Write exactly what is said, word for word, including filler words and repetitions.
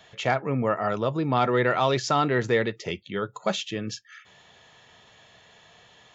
chat room where our lovely moderator, Ali Sander, is there to take your questions.